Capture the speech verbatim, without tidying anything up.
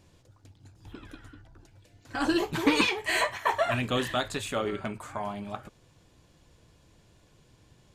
And it goes back to show you him crying like a